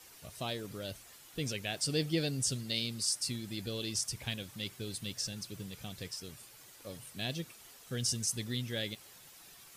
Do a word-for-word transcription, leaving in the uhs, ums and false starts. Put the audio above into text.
uh, fire breath, things like that. So they've given some names to the abilities to kind of make those make sense within the context of, of Magic. For instance, the green dragon